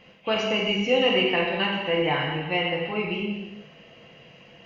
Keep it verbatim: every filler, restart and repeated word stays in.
Questa edizione dei campionati italiani venne poi vinta